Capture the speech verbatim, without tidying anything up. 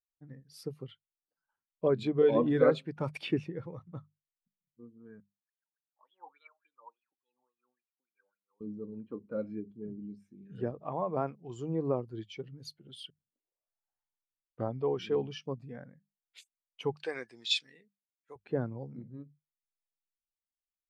Hani sıfır. Acı, böyle, Abi sen iğrenç bir tat geliyor bana. Tabii. O yüzden onu çok tercih etmeyebilirsin yani. Ya, ama ben uzun yıllardır içiyorum espresso. Bende o şey Hımm. oluşmadı yani. Çok denedim içmeyi. Yok yani Hı olmuyor. hı.